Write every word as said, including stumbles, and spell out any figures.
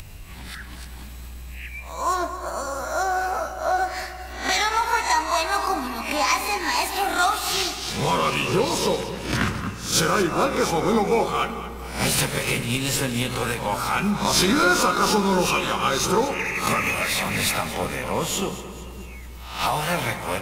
Pero no fue tan bueno como lo que hace el maestro Roshi. ¡Maravilloso! ¿Será igual que su abuelo Gohan? ¿Este pequeñín es el nieto de Gohan? ¿Así es? ¿Acaso no lo sabía, maestro? Con razón es tan poderoso. Ahora recuerdo.